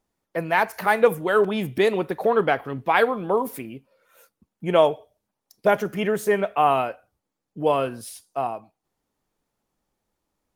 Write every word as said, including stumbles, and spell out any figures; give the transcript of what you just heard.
And that's kind of where we've been with the cornerback room. Byron Murphy, you know, Patrick Peterson uh, was um,